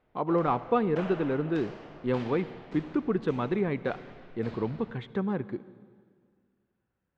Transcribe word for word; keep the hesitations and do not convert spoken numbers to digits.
அவளோட அப்பா இறந்ததுலேருந்து என் ஒய்ஃப் பித்து பிடிச்ச மாதிரி ஆயிட்டா. எனக்கு ரொம்ப கஷ்டமா இருக்கு.